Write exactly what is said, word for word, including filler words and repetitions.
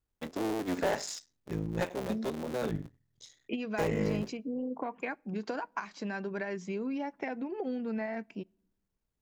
muito diverso. Eu recomendo todo mundo a ler. E vai é... gente de qualquer, de toda parte, né, do Brasil e até do mundo, né? Que